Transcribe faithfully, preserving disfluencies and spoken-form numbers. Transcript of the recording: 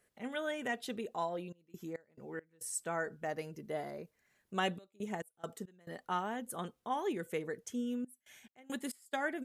And really, that should be all you need to hear in order to start betting today. MyBookie has up-to-the-minute odds on all your favorite teams. And with the start of